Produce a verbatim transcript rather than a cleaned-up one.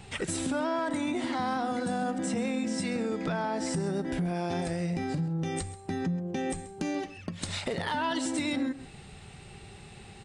It's funny how love takes you by surprise, and I just didn't